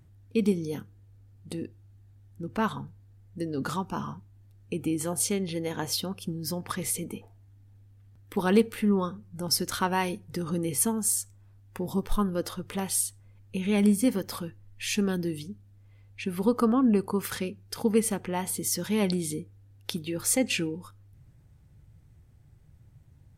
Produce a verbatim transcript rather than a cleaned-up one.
et des liens de nos parents, de nos grands-parents et des anciennes générations qui nous ont précédés. Pour aller plus loin dans ce travail de renaissance, pour reprendre votre place et réaliser votre chemin de vie, je vous recommande le coffret « Trouver sa place et se réaliser » qui dure sept jours